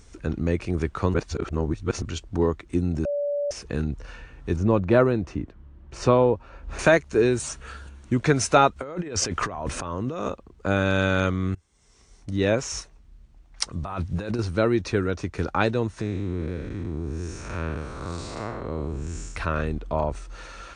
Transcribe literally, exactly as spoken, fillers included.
and making the concept of Norwegian just work in this, and it's not guaranteed. So fact is, you can start early as a crowdfunder, um, yes, but that is very theoretical. I don't think uh, kind of